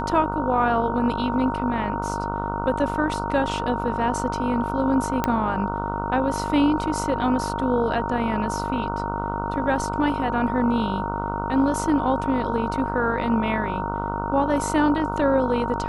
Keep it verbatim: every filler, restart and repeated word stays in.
talk a while when the evening commenced, but the first gush of vivacity and fluency gone, I was fain to sit on a stool at Diana's feet, to rest my head on her knee, and listen alternately to her and Mary, while they sounded thoroughly the